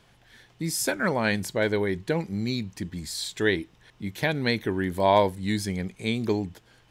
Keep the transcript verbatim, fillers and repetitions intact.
These center lines, by the way, don't need to be straight. You can make a revolve using an angled